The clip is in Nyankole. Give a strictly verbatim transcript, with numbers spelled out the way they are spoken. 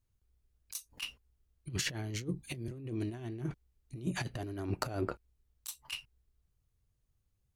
Mushanju emirundi munaana ni ataano na mukaaga.